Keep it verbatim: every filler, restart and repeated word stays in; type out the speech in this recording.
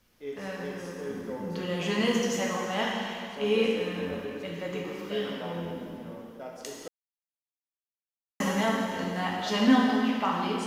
euh, de la jeunesse de sa grand-mère et euh, elle va découvrir euh, sa mère n'a jamais entendu parler